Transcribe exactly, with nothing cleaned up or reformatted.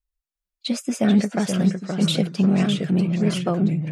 Just the sound of rustling and shifting around coming through his phone.